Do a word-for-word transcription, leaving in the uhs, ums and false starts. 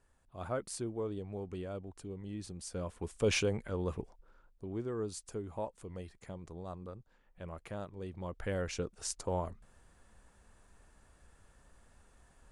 I hope Sir William will be able to amuse himself with fishing a little. The weather is too hot for me to come to London, and I can't leave my parish at this time.